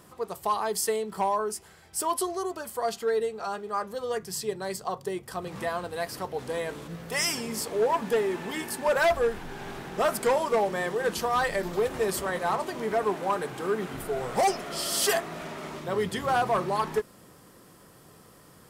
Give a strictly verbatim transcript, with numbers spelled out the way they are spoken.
with the five same cars. So it's a little bit frustrating. Um, you know, I'd really like to see a nice update coming down in the next couple damn days or day, weeks, whatever. Let's go, though, man. We're going to try and win this right now. I don't think we've ever won a derby before. Holy shit! Now, we do have our locked in.